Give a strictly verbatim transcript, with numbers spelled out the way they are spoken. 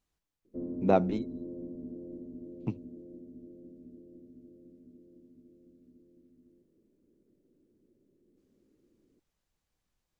Da Bi.